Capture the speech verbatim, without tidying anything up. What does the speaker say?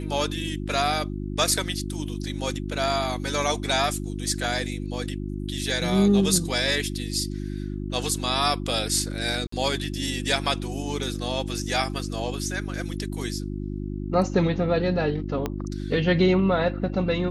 mod pra basicamente tudo. Tem mod pra melhorar o gráfico do Skyrim, mod que gera hum. novas quests, novos mapas, é, mod de, de armaduras novas, de armas novas, é, é muita coisa. Nossa, tem muita variedade, então. Eu joguei uma época também